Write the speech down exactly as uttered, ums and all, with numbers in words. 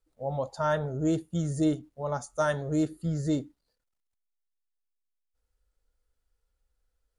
One more time, refuser. One last time, refuser.